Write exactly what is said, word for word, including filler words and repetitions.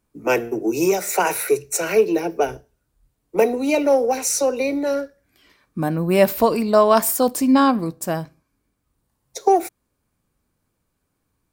Manuia whawhetai lava. Manuia lo waso lena. Manuia fo'i lo waso tina ruta. Tof.